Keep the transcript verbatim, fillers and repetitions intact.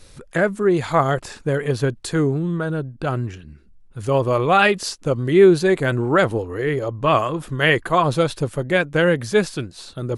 every heart there is a tomb and a dungeon. Though the lights, the music, and revelry above may cause us to forget their existence and the